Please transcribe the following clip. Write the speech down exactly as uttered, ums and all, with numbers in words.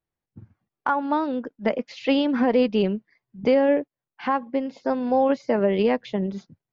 Among the extreme Haredim, there have been some more severe reactions.